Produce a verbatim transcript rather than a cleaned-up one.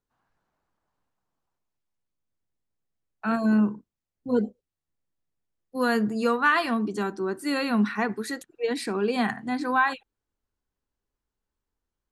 嗯，我我游蛙泳比较多，自由泳还不是特别熟练，但是蛙泳